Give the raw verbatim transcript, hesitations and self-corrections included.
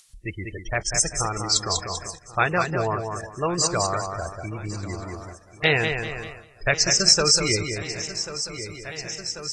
to keep the Texas economy strong. Find out more at lone star dot e d u and Texas Association.